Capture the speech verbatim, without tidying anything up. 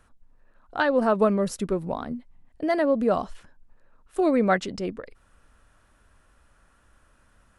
I will have one more stoup of wine, and then I will be off, for we march at daybreak."